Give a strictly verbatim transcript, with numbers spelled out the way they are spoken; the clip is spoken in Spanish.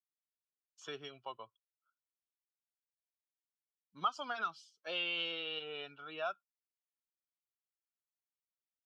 Sí, sí, un poco. Más o menos, eh, en realidad